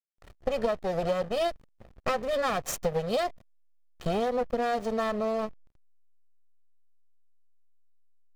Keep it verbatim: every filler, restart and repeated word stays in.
Приготовили обед, а двенадцатого нет. Кем украдено оно?